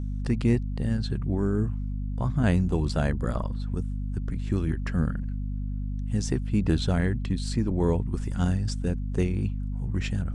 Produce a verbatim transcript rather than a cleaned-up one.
to get, as it were, behind those eyebrows with the peculiar turn, as if he desired to see the world with the eyes that they overshadow.